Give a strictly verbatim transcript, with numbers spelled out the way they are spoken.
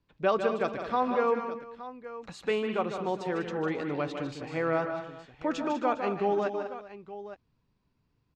Belgium got the Congo, Spain got a small territory in the Western Sahara, Portugal got Angola,